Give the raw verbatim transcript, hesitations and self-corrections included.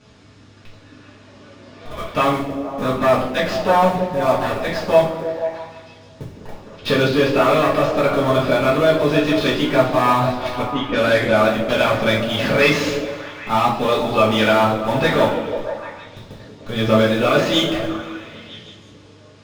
Tam pár Expo, jo, pár Expo. Čerstvě stále na Taster Comonefer na druhé pozici, třetí Kafa, čtvrtý Kelek, dále Impedal, Franky, Chrys a pole uzavírá Monteko. Konec zavědy Zalesík.